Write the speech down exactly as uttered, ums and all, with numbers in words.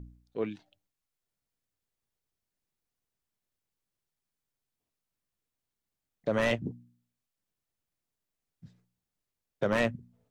قول لي. تمام. تمام.